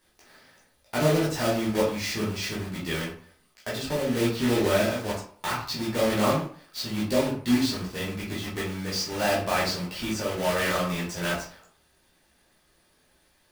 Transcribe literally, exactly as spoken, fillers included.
I'm not going to tell you what you should and shouldn't be doing. I just want to make you aware of what's actually going on, so you don't do something because you've been misled by some keto warrior on the internet.